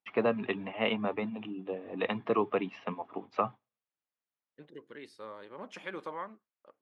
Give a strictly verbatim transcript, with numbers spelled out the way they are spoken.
مش كده ال النهائي ما بين ال الإنتر وباريس المفروض صح؟ إنتر وباريس آه، هيبقى ماتش حلو طبعًا.